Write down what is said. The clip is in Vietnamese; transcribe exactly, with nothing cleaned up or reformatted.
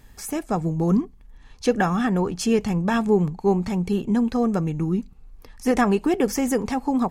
xếp vào vùng bốn. Trước đó, Hà Nội chia thành ba vùng gồm thành thị, nông thôn và miền núi. Dự thảo nghị quyết được xây dựng theo khung học